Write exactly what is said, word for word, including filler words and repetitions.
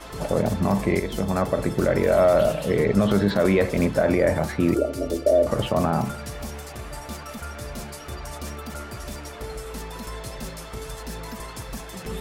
Sabemos, ¿no?, que eso es una particularidad. Eh, no sé si sabías que en Italia es así, digamos, que cada persona...